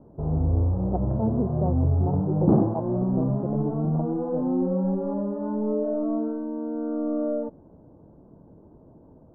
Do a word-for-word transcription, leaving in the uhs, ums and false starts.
But Khan himself was not the only obstacle to the mission of the king.